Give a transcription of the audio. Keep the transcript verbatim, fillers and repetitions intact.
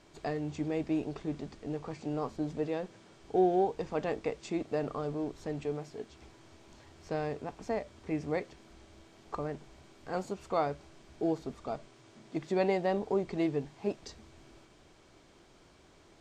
and you may be included in the question and answers video, or if I don't get to you, then I will send you a message. So that's it. Please rate, comment and subscribe, or subscribe. You could do any of them, or you could even hate.